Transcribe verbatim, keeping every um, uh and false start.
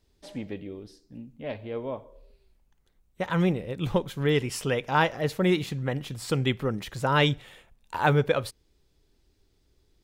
videos, and yeah, here we are. Yeah, I mean, it looks really slick. I it's funny that you should mention Sunday brunch, because I I'm a bit obsessed